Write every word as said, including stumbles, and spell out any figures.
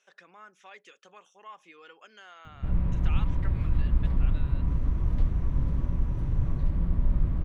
كمان فايت يعتبر خرافي، ولو أن تتعرف كم البت على